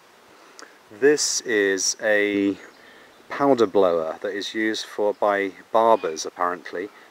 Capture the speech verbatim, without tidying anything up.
This is a powder blower that is used for by barbers apparently